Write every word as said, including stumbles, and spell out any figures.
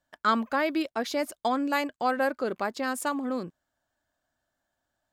आमकांय बी अशेंच online order करपाचें आसा म्हणून.